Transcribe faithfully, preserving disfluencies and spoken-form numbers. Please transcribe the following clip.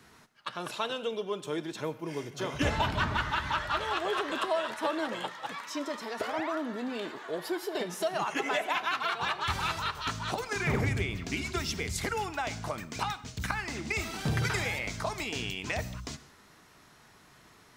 한 사 년 정도 본 저희들이 잘못 보는 거겠죠? 아니, 뭘 좀, 저, 저는 진짜 제가 사람 보는 눈이 없을 수도 있어요. 아까 말씀하신 오늘의 의뢰인 리더십의 새로운 아이콘 박할린. 그녀의 고민은?